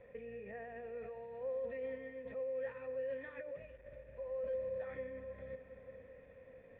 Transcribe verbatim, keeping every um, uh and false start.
We have all been told I will not wait for the sun.